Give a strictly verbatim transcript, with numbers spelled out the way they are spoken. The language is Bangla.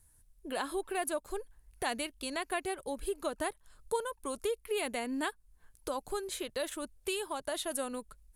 গ্রাহকরা যখন তাদের কেনাকাটার অভিজ্ঞতার কোনও প্রতিক্রিয়া দেন না, তখন সেটা সত্যিই হতাশাজনক।